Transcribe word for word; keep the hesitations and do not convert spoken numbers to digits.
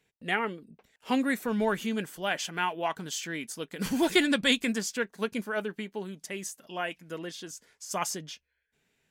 now I'm hungry for more human flesh. I'm out walking the streets, looking looking in the Bacon District, looking for other people who taste like delicious sausage.